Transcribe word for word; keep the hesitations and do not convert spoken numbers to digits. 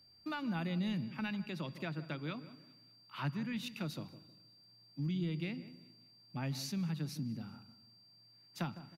마지막 날에는 하나님께서 어떻게 하셨다고요? 아들을 시켜서 우리에게 말씀하셨습니다. 자,